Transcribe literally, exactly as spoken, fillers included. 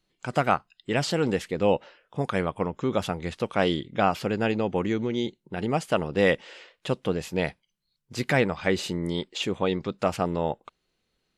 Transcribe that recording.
方がいらっしゃるんですけど、今回はこのクーガさんゲスト会がそれなりのボリュームになりましたので、ちょっとですね、次回の配信にシューホインプッターさんの